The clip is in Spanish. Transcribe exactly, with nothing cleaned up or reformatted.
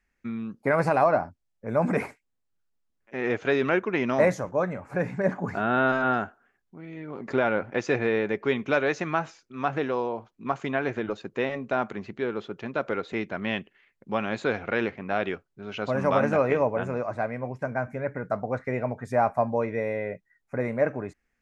Mm, Que no me sale ahora el nombre. eh, Freddie Mercury, no. Eso, coño, Freddie Mercury. Ah, we- we- claro, ese es de, de Queen. Claro, ese es más, más de los, más finales de los setenta, principios de los ochenta, pero sí, también. Bueno, eso es re legendario. Eso ya Por son eso, por eso bandas lo que digo, por eso lo están. digo. O sea, a mí me gustan canciones, pero tampoco es que digamos que sea fanboy de Freddie Mercury.